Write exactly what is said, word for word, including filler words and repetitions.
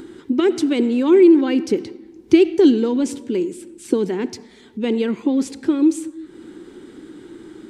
But when you're invited, take the lowest place so that when your host comes,